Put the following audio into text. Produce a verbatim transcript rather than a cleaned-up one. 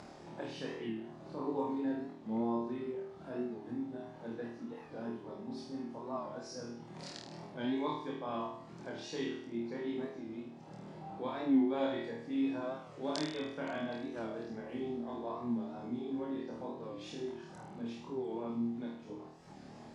الشرعية، فهو من المواضيع المهمة التي يحتاجها المسلم. فالله أسأل أن يوفق الشيخ في كلمته وأن يبارك فيها وأن ينفعنا بها أجمعين، اللهم آمين. وليتفضل الشيخ مشكورا مأجورا.